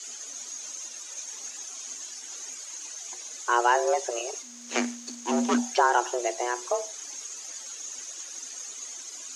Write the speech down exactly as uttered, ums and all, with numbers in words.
आवाज में सुनिए, हम चार ऑप्शन देते हैं आपको।